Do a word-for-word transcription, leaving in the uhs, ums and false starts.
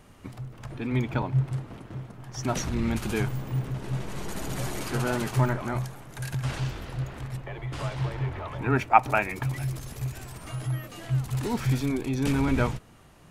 Didn't mean to kill him. It's not something I meant to do. It's over there in the corner. No. Enemy spy plane incoming. Enemy spy plane incoming. Oof, he's in he's in the window.